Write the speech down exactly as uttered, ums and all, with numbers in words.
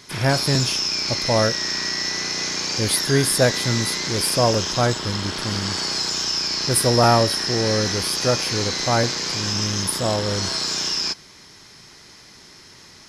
half inch apart. There's three sections with solid pipe in between. This allows for the structure of the pipe to remain solid